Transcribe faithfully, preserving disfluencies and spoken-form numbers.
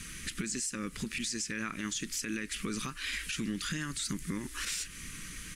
exploser, ça va propulser celle-là et ensuite celle-là explosera. Je vous montrerai hein, tout simplement.